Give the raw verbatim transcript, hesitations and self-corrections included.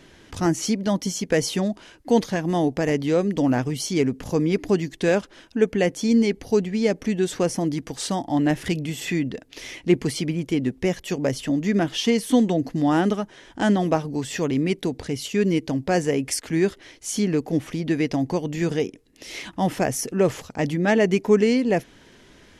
Principe d'anticipation, contrairement au palladium dont la Russie est le premier producteur, le platine est produit à plus de soixante-dix pour cent en Afrique du Sud. Les possibilités de perturbation du marché sont donc moindres, un embargo sur les métaux précieux n'étant pas à exclure si le conflit devait encore durer. En face, l'offre a du mal à décoller. La